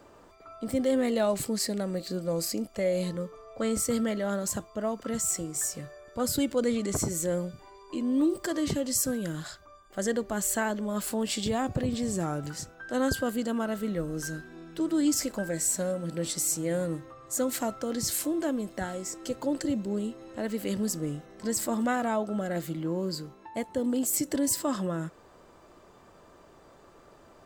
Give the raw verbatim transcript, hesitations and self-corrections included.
Entender melhor o funcionamento do nosso interno, conhecer melhor a nossa própria essência, possuir poder de decisão e nunca deixar de sonhar, fazer do passado uma fonte de aprendizados, tornar sua vida maravilhosa. Tudo isso que conversamos durante esse ano são fatores fundamentais que contribuem para vivermos bem. Transformar algo maravilhoso é também se transformar.